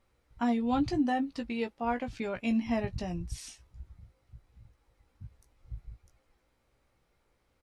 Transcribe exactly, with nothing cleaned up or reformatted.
I wanted them to be a part of your inheritance.